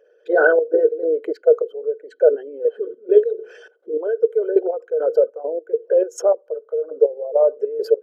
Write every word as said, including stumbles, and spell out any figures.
क्या है वो देख लेंगे किसका कसूर है किसका नहीं है। लेकिन मैं तो केवल एक बात कहना चाहता हूँ कि ऐसा प्रकरण दोबारा देश